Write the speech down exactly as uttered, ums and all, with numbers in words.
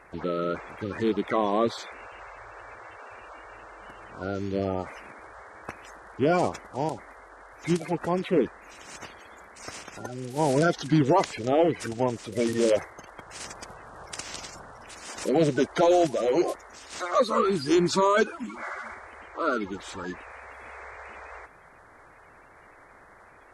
And uh, you can hear the cars. And uh, yeah, oh, beautiful country. Uh, well, we have to be rough, you know, if we want to be. Uh... It was a bit cold though, so it's inside. I had a good sleep.